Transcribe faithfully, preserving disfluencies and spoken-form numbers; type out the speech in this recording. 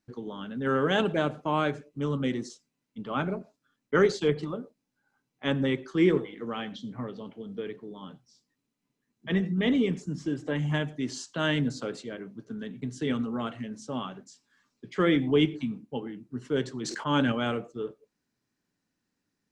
line, and they're around about five millimeters in diameter, very circular, and they're clearly arranged in horizontal and vertical lines. And in many instances, they have this stain associated with them that you can see on the right-hand side. It's the tree weeping what we refer to as kino out of the